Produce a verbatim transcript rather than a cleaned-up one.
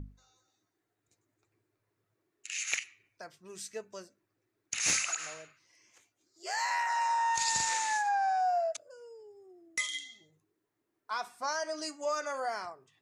Taps blue skill plus. Yeah! I finally won a round.